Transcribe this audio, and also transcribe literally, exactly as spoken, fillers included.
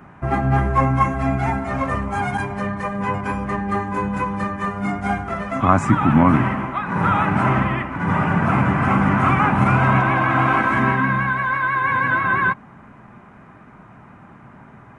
Pase kumol.